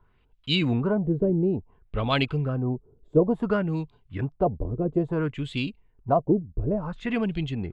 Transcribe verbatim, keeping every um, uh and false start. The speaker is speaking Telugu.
ఈ ఉంగరం డిజైన్ని ప్రామాణికంగానూ, సొగసుగానూ ఎంత బాగా చేశారో చూసి నాకు భలే ఆశ్చర్యమనిపించింది.